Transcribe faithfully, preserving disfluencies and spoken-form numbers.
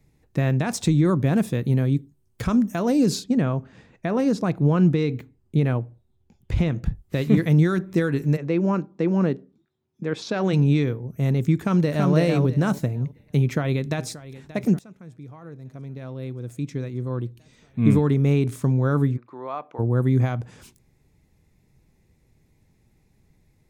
then that's to your benefit. You know, you come, L A is, you know, L A is like one big, you know, pimp that you're, and you're there to, they want, they want to, they're selling you. And if you come to come L A to with L A, nothing L A, and you try to get, that's, to get that, that can sometimes be harder than coming to L A with a feature that you've already, mm. you've already made from wherever you grew up or wherever you have